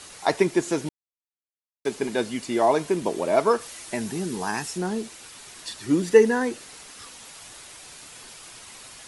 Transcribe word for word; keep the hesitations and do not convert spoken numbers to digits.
I think this has more sense than it does U T Arlington, but whatever. And then last night, Tuesday night,